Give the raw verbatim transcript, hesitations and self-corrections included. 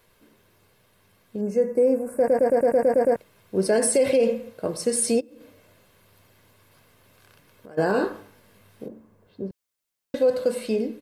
Jetez, vous faites, vous insérez comme ceci. Voilà. Votre fil.